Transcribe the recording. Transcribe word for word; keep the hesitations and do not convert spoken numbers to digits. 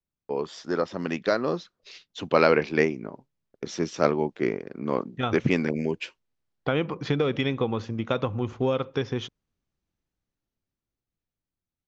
los, de los americanos, su palabra es ley, ¿no? Ese es algo que no Ya. defienden mucho. También po- siento que tienen como sindicatos muy fuertes ellos.